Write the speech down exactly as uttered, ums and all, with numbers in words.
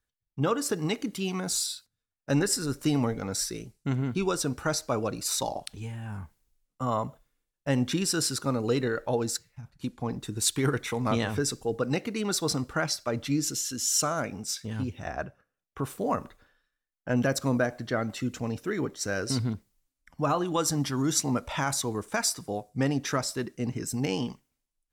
Notice that Nicodemus, and this is a theme we're going to see, mm-hmm. he was impressed by what he saw. Yeah. Um, and Jesus is going to later always have to keep pointing to the spiritual, not yeah. the physical. But Nicodemus was impressed by Jesus's signs yeah. he had performed. And that's going back to John two twenty-three, which says, mm-hmm. while he was in Jerusalem at Passover festival, many trusted in his name.